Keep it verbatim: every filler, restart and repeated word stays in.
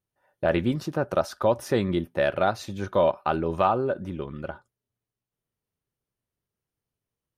La rivincita tra Scozia e Inghilterra si giocò all'Oval di Londra.